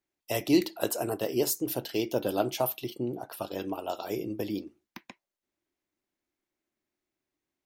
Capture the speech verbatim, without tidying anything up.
Er gilt als einer der ersten Vertreter der landschaftlichen Aquarellmalerei in Berlin.